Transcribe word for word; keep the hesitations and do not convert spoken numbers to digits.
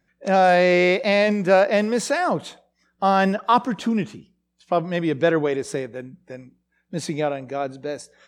uh, and uh, and miss out on opportunity. It's probably maybe a better way to say it than, than missing out on God's best.